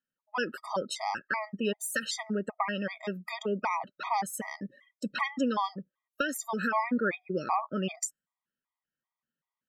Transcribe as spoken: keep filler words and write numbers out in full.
woke culture and the obsession with the binary of good or bad person, depending on, first of all, how angry you are on it,